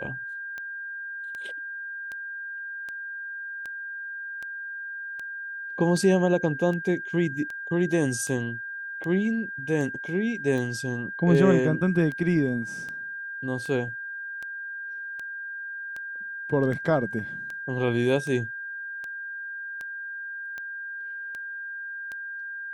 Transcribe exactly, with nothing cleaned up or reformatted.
¿Cómo se llama la cantante Creed- Creedence? Creeden- Creedence. ¿Cómo se llama el Eh, cantante de Creedence? no sé, Por descarte. en realidad sí.